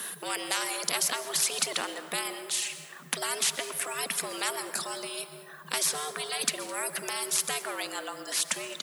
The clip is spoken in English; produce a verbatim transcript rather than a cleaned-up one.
One night, as I was seated on the bench, plunged in frightful melancholy, I saw a belated workman staggering along the street.